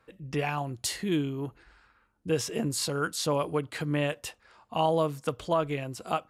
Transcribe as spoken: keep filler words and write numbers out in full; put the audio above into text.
down to this insert, so it would commit all of the plugins up